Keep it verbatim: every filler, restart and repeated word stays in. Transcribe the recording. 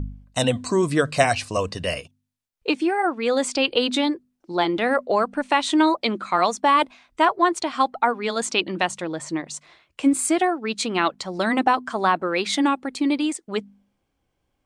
and improve your cash flow today. If you're a real estate agent, lender, or professional in Carlsbad that wants to help our real estate investor listeners, consider reaching out to learn about collaboration opportunities with